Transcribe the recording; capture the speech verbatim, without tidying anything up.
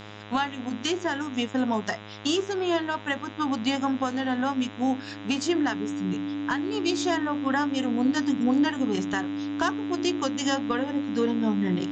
వారి ఉద్దేశాలు విఫలమవుతాయి. ఈ సమయంలో ప్రభుత్వ ఉద్యోగం పొందడంలో మీకు విజయం లభిస్తుంది. అన్ని విషయాల్లో కూడా మీరు ముందడు ముందడుగు వేస్తారు. కాకపోతే కొద్దిగా గొడవలకు దూరంగా ఉండండి.